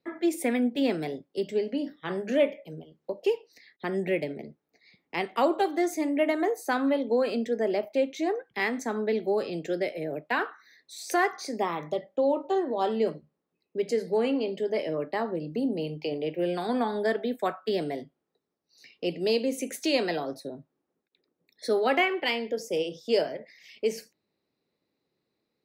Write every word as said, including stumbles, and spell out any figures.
not be seventy milliliters, it will be one hundred milliliters, okay, one hundred milliliters. And out of this one hundred milliliters, some will go into the left atrium and some will go into the aorta, such that the total volume which is going into the aorta will be maintained. It will no longer be forty milliliters. It may be sixty milliliters also. So what I am trying to say here is